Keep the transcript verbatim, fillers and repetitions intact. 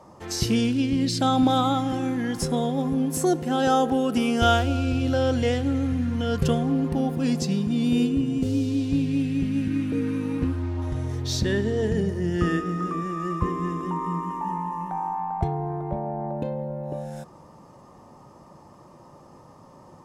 骑上马儿从此飘摇不定，爱了恋了终不会尽。